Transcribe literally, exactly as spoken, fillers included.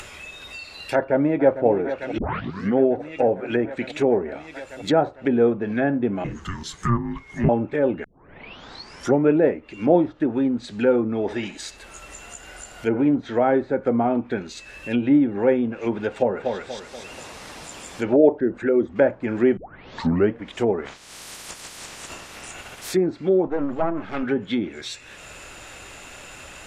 Kakamega Forest, north of Lake Victoria, just below the Nandi Mountains and Mount Elgon. From the lake, moist winds blow northeast. The winds rise at the mountains and leave rain over the forest. The water flows back in rivers to Lake Victoria. Since more than one hundred years,